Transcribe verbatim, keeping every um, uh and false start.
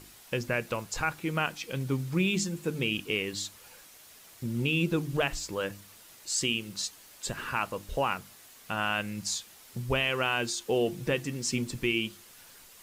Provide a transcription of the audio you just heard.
as their Dontaku match, and the reason for me is neither wrestler seemed to have a plan, and whereas, or there didn't seem to be